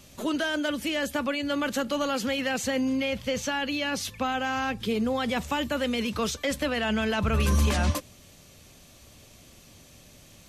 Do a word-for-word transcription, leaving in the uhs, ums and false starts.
Junta de Andalucía está poniendo en marcha todas las medidas necesarias para que no haya falta de médicos este verano en la provincia.